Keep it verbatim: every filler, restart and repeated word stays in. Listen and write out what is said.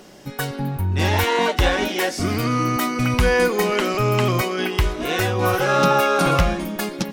Ne Yesu, we woro, we woro.